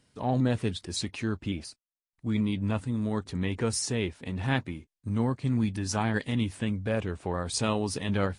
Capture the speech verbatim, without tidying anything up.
all methods to secure peace. We need nothing more to make us safe and happy, nor can we desire anything better for ourselves and our